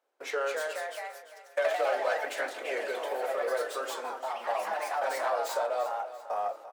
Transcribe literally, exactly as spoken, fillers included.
Insurance. Actually, life insurance can be a good tool for the right person, um, depending how it's set up. Uh,